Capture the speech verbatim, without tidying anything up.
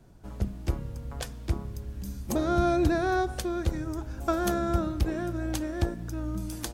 My love for you, I'll never let go.